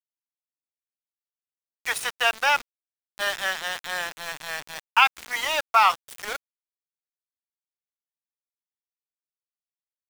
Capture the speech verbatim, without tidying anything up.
que c'était même euh, euh, euh, euh, euh, appuyé par Dieu.